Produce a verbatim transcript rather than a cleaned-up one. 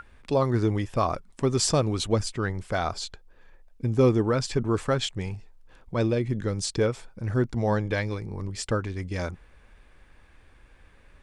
longer than we thought, for the sun was westering fast, and though the rest had refreshed me, my leg had grown stiff and hurt the more in dangling when we started again.